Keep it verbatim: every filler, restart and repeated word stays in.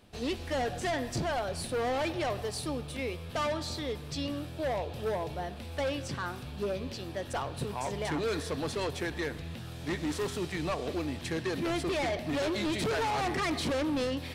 一个政策所有的数据都是经过我们非常严谨的找出资料。请问什么时候缺电？你你说数据，那我问你缺电的数据，缺电，你你去问问看全民。